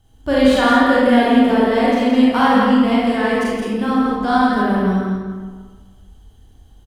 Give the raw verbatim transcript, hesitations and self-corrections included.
परेशान करने आह्ली गल्ल ऐ जे में हर म्हीनै कराए च इन्ना भुगतान करा ना आं।